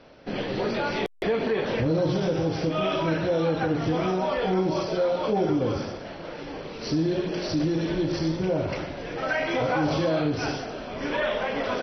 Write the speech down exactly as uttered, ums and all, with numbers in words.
Продолжает выступать Наталья Трофимова, Омская область. Сибирь не всегда отличались